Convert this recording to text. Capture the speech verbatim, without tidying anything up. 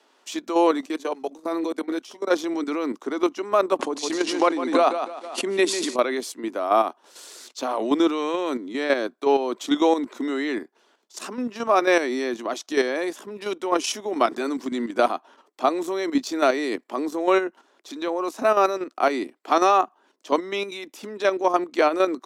혹시 또 이렇게 저 먹고 사는 것 때문에 출근하시는 분들은 그래도 좀만 더 버티시면 주말이니까 힘내시기 바라겠습니다. 자, 오늘은 예, 또 즐거운 금요일 삼 주 만에 예, 좀 맛있게 삼 주 동안 쉬고 만나는 분입니다. 방송에 미친 아이, 방송을 진정으로 사랑하는 아이, 반하 전민기 팀장과 함께하는